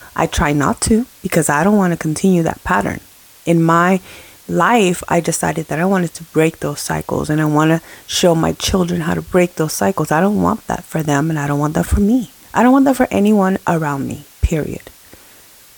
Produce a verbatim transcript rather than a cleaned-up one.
I try not to because I don't want to continue that pattern. In my life, I decided that I wanted to break those cycles, and I want to show my children how to break those cycles. I don't want that for them, and I don't want that for me. I don't want that for anyone around me, period.